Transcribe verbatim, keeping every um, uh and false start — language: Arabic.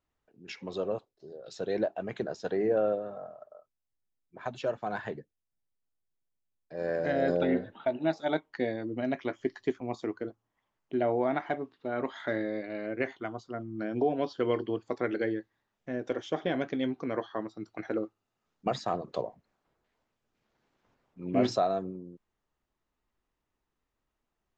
مش مزارات اثريه، لا اماكن اثريه محدش يعرف عنها حاجه. آه طيب، آه خليني أسألك، آه، بما إنك لفيت كتير في مصر وكده، لو أنا حابب أروح آه، رحلة مثلا جوه مصر برضو الفترة اللي جاية، آه، ترشح لي أماكن إيه ممكن أروحها مثلا تكون حلوة؟ مرسى علم طبعا. مم. مرسى علم